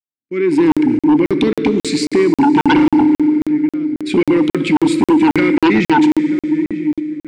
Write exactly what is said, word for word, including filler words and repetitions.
Por exemplo, o laboratório tem um sistema integrado. Se o laboratório tiver um sistema integrado aí, gente,